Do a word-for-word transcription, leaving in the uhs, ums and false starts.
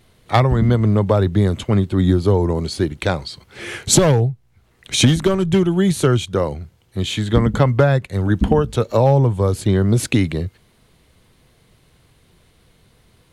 I don't remember nobody being twenty-three years old on the city council. So she's going to do the research, though, and she's going to come back and report to all of us here in Muskegon